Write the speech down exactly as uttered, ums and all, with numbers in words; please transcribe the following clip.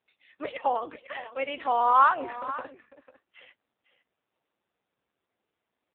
ไม่ท้องไม่ได้ท้อง